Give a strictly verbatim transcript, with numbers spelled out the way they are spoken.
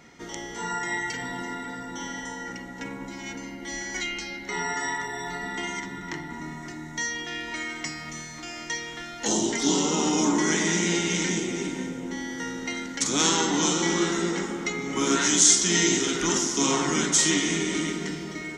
Majesty and authority